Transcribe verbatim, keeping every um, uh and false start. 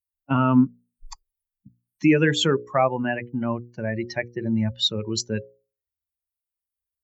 Um, the other sort of problematic note that I detected in the episode was that